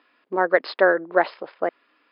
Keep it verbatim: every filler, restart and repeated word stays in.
Margaret stirred restlessly.